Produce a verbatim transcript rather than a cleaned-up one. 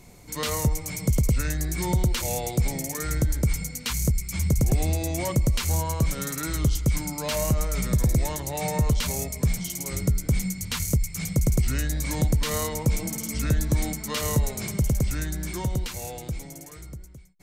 Bells jingle all the way. Oh, what fun it is to ride in a one-horse open sleigh. Jingle bells, jingle bells, jingle all the way.